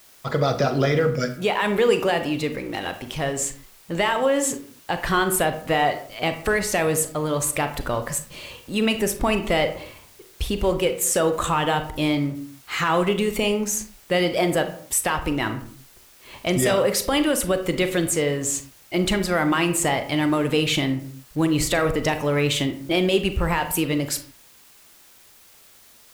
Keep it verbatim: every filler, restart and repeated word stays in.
talk about that later. But yeah, I'm really glad that you did bring that up, because that was a concept that at first I was a little skeptical, because you make this point that people get so caught up in how to do things that it ends up stopping them. And yeah. so explain to us what the difference is in terms of our mindset and our motivation when you start with a declaration, and maybe perhaps even explain